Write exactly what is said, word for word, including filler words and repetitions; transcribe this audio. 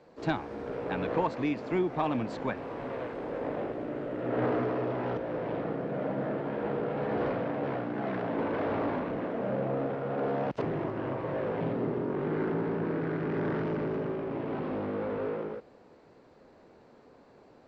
town, and the course leads through Parliament Square.